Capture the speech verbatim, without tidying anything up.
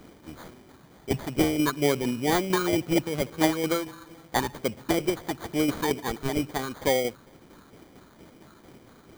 It's a game that more than one million people have pre-ordered, and it's the biggest exclusive on any console